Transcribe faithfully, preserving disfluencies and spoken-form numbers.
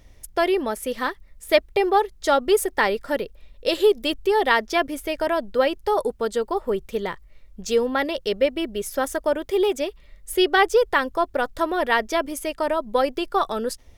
ସତରି ମସିହା ସେପ୍ଟେମ୍ବର ଚବିଶ ତାରିଖରେ ଏହି ଦ୍ୱିତୀୟ ରାଜ୍ୟାଭିଷେକର ଦ୍ୱୈତ ଉପଯୋଗ ହୋଇଥିଲା, ଯେଉଁମାନେ ଏବେ ବି ବିଶ୍ୱାସ କରୁଥିଲେ ଯେ ଶିବାଜୀ ତାଙ୍କ ପ୍ରଥମ ରାଜ୍ୟାଭିଷେକର ବୈଦିକ ଅନୁଷ୍ଠାନ